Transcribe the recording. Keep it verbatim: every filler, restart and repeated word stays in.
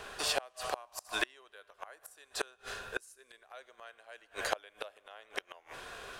hat Papst Leo der dreizehnte es in den allgemeinen Heiligen Kalender hineingenommen.